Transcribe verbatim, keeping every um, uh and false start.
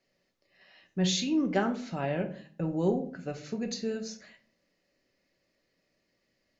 Machine gun fire awoke the fugitives